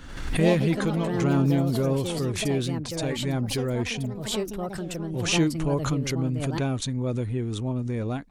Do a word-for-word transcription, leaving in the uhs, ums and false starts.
Here he could not drown young girls for refusing to take the abjuration, or shoot poor countrymen for doubting whether he was one of the elect.